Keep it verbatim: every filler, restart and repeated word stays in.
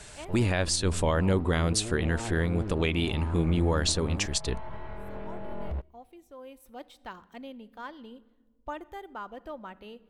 We have so far no grounds for interfering with the lady in whom you are so interested. ઓફિસોએ સ્વચ્છતા અને નિકાલની પડતર બાબતો માટે